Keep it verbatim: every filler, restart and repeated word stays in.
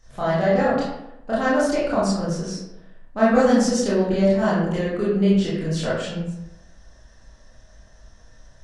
Find I doubt, but I must take consequences. My brother and sister will be at hand with their good-natured constructions.